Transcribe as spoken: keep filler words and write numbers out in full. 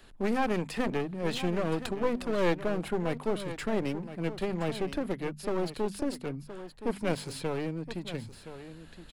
We had intended, as you know, to wait till I had gone through my course of training and obtained my certificate so as to assist him, if necessary, in the teaching.